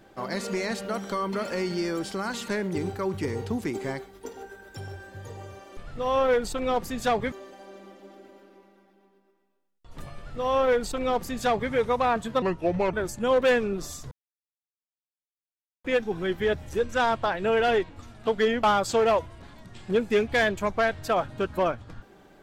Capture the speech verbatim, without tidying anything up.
sbs chấm com chấm a u slash thêm những câu chuyện thú vị khác. Rồi, Xuân Ngọc xin chào quý vị. Rồi, Xuân Ngọc xin chào quý vị và các bạn. Chúng ta đang có mặt ở Snowbins tiên của người Việt diễn ra tại nơi đây. Không khí và sôi động, những tiếng kèn trumpet, trời tuyệt vời.